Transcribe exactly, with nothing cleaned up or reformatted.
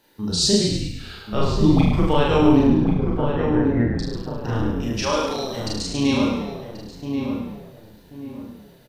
the city, of whom we provide our we provide our um, enjoyable, entertaining, entertaining.